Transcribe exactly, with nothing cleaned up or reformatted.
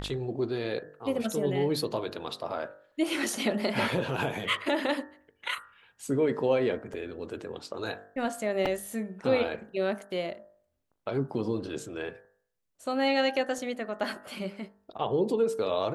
沈黙で、あ出の、てます人よの脳みね。そ食べてました。はい。出てましたよね。はい。すごい怖い役でも出てましたね。出ましたよね。すっごいはい。弱くて。あ、よくご存知ですね。その映画だけ私見たことあって。あ、本当ですか？あ